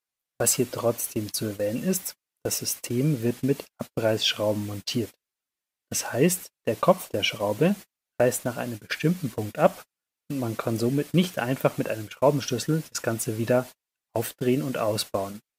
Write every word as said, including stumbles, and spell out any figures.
Was hier trotzdem zu erwähnen ist, das System wird mit Abreißschrauben montiert. Das heißt, der Kopf der Schraube reißt nach einem bestimmten Punkt ab und man kann somit nicht einfach mit einem Schraubenschlüssel das Ganze wieder aufdrehen und ausbauen.